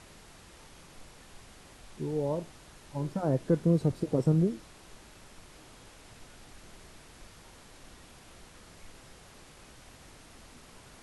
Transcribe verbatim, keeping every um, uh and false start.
तो और कौन सा एक्टर तुम्हें सबसे पसंद है?